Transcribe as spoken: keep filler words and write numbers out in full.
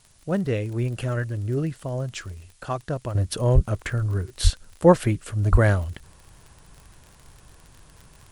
One day we encountered a newly fallen tree cocked up on its own upturned roots, four feet from the ground.